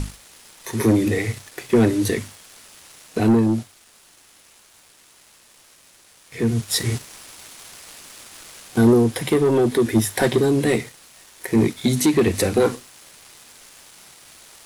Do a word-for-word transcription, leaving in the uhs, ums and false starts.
부분이네. 필요한 인재. 나는 그렇지. 나는 어떻게 보면 또 비슷하긴 한데 그 이직을 했잖아.